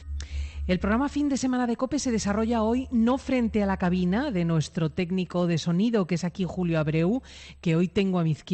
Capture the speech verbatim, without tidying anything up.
El programa Fin de Semana de COPE se desarrolla hoy no frente a la cabina de nuestro técnico de sonido, que es aquí Julio Abreu, que hoy tengo a mi izquierda.